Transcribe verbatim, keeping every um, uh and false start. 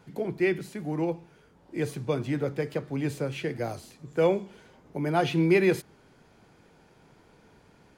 Conteve, segurou esse bandido até que a polícia chegasse. Então, homenagem merecida.